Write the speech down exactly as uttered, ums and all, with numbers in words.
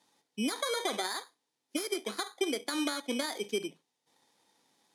nafa nafa ba heedi ko hakkunde Tambacounda e Kédougou